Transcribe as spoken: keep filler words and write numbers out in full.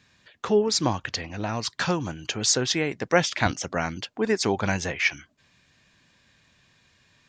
Cause Marketing allows Komen to associate the breast cancer brand with its organization.